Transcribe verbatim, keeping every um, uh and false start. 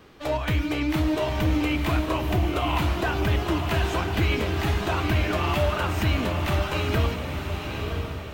En mi mundo único y profundo, dame tu beso aquí, dámelo ahora sí.